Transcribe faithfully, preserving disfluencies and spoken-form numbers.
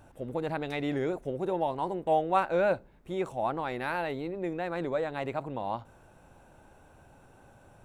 ผมควรจะทำยังไงดีหรือผมควรจะบอกน้องตรงๆว่าเออพี่ขอหน่อยนะอะไรอย่างนี้นิดนึงได้ไหมหรือว่ายังไงดีครับคุณหมอ